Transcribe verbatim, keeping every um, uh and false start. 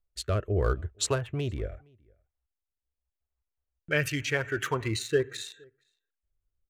dot org slash media. Matthew chapter twenty-six.